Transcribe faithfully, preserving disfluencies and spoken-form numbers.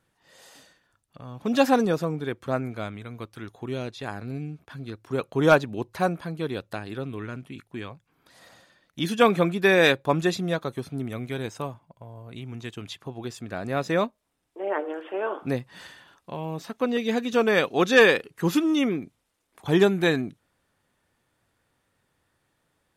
어, 혼자 사는 여성들의 불안감 이런 것들을 고려하지 않은 판결, 고려하지 못한 판결이었다 이런 논란도 있고요. 이수정 경기대 범죄심리학과 교수님 연결해서 어, 이 문제 좀 짚어보겠습니다. 안녕하세요. 네, 안녕하세요. 네, 어, 사건 얘기하기 전에 어제 교수님 관련된